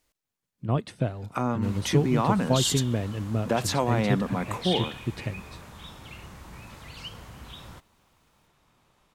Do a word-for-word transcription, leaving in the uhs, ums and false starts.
Night fell, um, and an to be honest, of fighting men and merchants that's how I am at my core. The tent.